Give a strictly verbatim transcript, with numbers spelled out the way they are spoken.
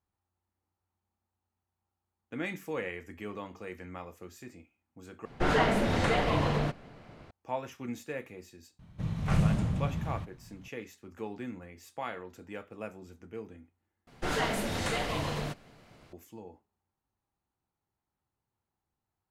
The main foyer of the Guild Enclave in Malifaux City was a grand polished wooden staircases, lined with plush carpets and chased with gold inlay, spiral to the upper levels of the building. Floor.